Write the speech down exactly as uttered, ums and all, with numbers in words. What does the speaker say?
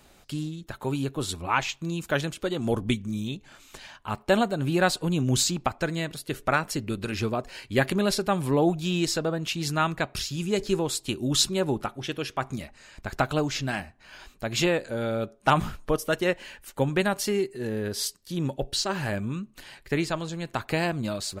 takový jako zvláštní, v každém případě morbidní a tenhle ten výraz oni musí patrně prostě v práci dodržovat. Jakmile se tam vloudí sebemenší známka přívětivosti, úsměvu, tak už je to špatně. Tak takhle už ne. Takže e, tam v podstatě v kombinaci e, s tím obsahem, který samozřejmě také měl své